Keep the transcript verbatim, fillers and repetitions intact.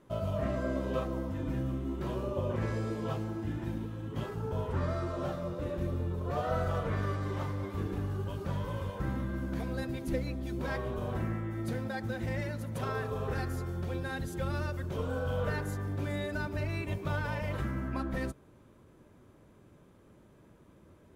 Come, let me take you back, turn back the hands of time. That's when I discovered, that's when I made it mine. My pants